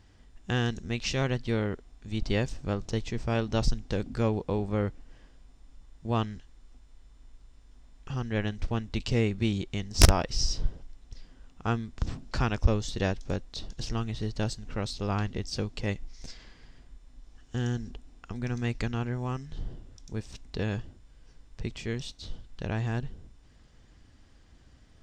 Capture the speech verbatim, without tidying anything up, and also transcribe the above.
and make sure that your V T F, well, texture file, doesn't uh, go over one hundred twenty K B in size. I'm kinda close to that, but as long as it doesn't cross the line, it's okay. And I'm gonna make another one with the pictures that I had.